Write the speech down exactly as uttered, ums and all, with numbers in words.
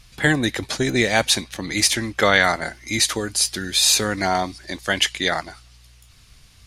Apparently completely absent from eastern Guyana, eastwards through Suriname and French Guiana.